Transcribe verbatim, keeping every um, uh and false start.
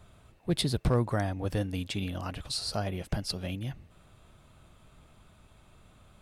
which is a program within the Genealogical Society of Pennsylvania.